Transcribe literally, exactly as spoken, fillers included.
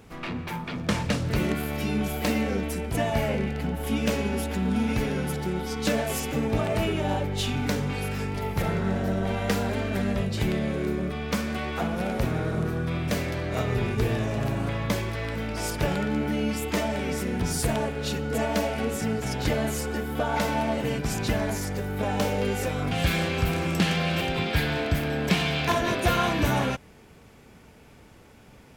If you feel today confused, confused, it's just the way I choose to find you. Oh, oh yeah. Spend these days in such a daze, it's justified, it's just a phase. I'm